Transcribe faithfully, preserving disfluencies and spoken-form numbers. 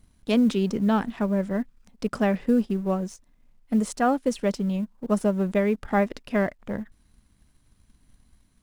Genji did not, however, declare who he was, and the style of his retinue was of a very private character.